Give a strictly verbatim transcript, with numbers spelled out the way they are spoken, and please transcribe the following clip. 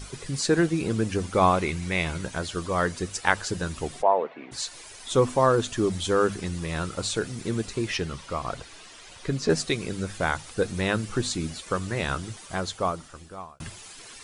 Consider the image of God in man as regards its accidental qualities, so far as to observe in man a certain imitation of God, consisting in the fact that man proceeds from man, as God from God.